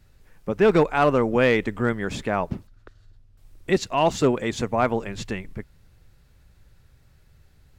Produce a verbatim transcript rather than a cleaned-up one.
but they'll go out of their way to groom your scalp. It's also a survival instinct.